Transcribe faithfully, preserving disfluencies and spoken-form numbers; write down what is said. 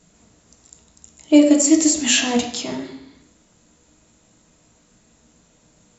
лейкоциты смешарики